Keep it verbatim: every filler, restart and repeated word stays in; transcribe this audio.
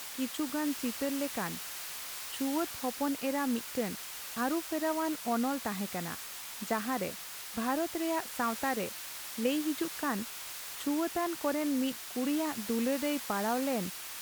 ᱠᱤᱪᱷᱩᱜᱟᱱ ᱪᱤᱛᱟᱹᱨ ᱞᱮᱠᱟᱱ, ᱪᱷᱩᱣᱟᱹᱛ ᱦᱚᱯᱚᱱ ᱮᱨᱟ ᱢᱤᱫᱴᱟᱝ ᱟᱹᱨᱩᱯᱷᱮᱨᱟᱣᱟᱱ ᱚᱱᱚᱞ ᱛᱟᱦᱮᱸᱠᱟᱱᱟ ᱡᱟᱦᱟᱸᱨᱮ ᱵᱷᱟᱨᱚᱛ ᱨᱮᱭᱟᱜ ᱥᱟᱣᱛᱟᱨᱮ ᱞᱟᱹᱭ ᱦᱤᱡᱩᱜ ᱠᱟᱱ ᱪᱷᱩᱣᱟᱹᱛᱟᱱ ᱠᱚᱨᱮᱱ ᱢᱤᱫ ᱠᱩᱲᱤᱭᱟᱜ ᱫᱩᱞᱟᱹᱲ ᱨᱮᱭ ᱯᱟᱲᱟᱣ ᱞᱮᱱ